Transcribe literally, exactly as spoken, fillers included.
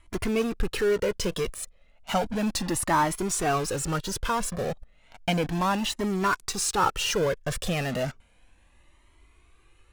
The committee procured their tickets, helped them to disguise themselves as much as possible, and admonished them not to stop short of Canada.